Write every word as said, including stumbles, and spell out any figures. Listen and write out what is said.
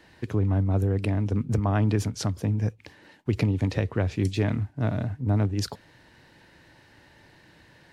Particularly my mother, again, the, the mind isn't something that we can even take refuge in. Uh, none of these